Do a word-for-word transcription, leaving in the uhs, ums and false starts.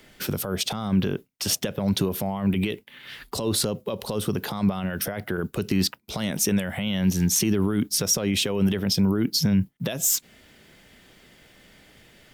for the first time to to step onto a farm, to get close up up close with a combine or a tractor, put these plants in their hands and see the roots. I saw you showing the difference in roots, and that's